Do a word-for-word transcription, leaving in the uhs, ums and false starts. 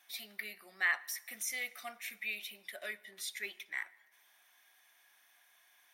Google Maps, consider contributing to OpenStreetMap.